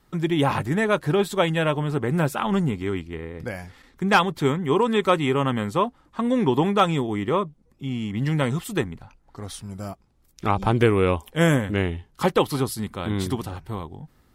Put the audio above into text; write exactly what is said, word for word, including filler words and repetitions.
들이 야, 니네가 그럴 수가 있냐라고 하면서 맨날 싸우는 얘기예요, 이게. 네. 근데 아무튼 이런 일까지 일어나면서 한국노동당이 오히려 이 민중당에 흡수됩니다. 그렇습니다. 아, 반대로요? 네. 네. 갈 데 없어졌으니까 음. 지도부 다 잡혀가고.